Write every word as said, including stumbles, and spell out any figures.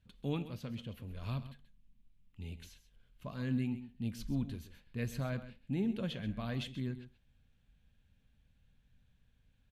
Und was habe ich davon gehabt? Nichts. Vor allen Dingen nichts Gutes. Deshalb nehmt euch ein Beispiel